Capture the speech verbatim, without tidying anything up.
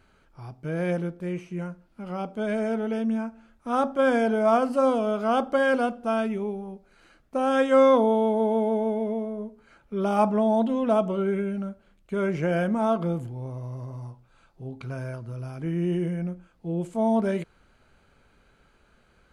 Rappelle tes chiens, rappelle les miens, appelle Azor, rappelle à Taillot, Taillot, la blonde ou la brune que j'aime à revoir, au clair de la lune, au fond des